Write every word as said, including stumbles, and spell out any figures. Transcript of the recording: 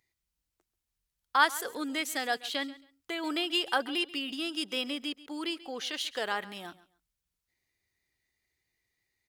अस उं'दे संरक्षण ते उ'नें गी अगली पीढ़ियें गी देने दी पूरी कोशश करा 'रने आं।